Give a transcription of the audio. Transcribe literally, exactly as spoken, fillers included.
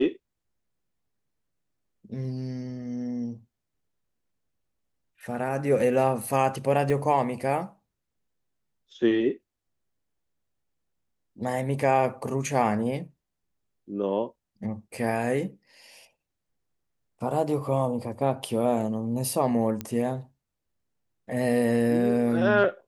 Sì. Mm, fa radio e la fa tipo radio comica? Sì. Ma è mica Cruciani? No. Ok. Fa radio comica, cacchio, eh, non ne so molti, eh. Mm, Ehm, eh,